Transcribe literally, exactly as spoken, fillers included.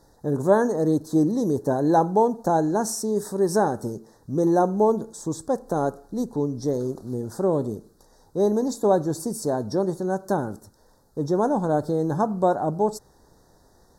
Il-Gvern irid jillimita l-ammont tal-lassi friżati mill-ammont suspettat li jkun ġej minn frodi. Il-Ministru għall-Ġustizzja Jonathan Attard il-ġimgħa l-oħra kien ħabbar abbozz